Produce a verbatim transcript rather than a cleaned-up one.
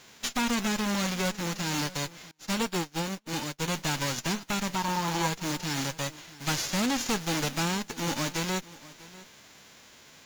برابر مالیات مطلقه، سال دوم معادل دوازده برابر مالیات مطلقه و سال سوم به بعد معادل